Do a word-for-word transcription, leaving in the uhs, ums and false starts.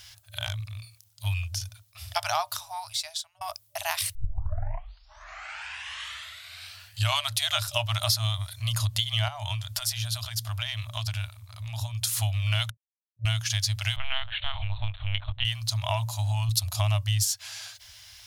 Ähm, und aber Alkohol ist ja schon noch recht... Ja, natürlich, aber also Nikotin ja auch. Und das ist ja so ein bisschen das Problem. Oder man kommt vom nächsten jetzt über übernächsten und man kommt vom Nikotin zum Alkohol, zum Cannabis.